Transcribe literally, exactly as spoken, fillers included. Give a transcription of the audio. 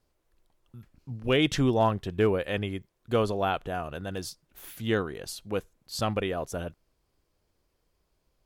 way too long to do it, and he goes a lap down and then is furious with somebody else that had